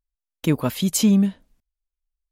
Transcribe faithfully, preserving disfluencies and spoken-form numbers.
Geografitime.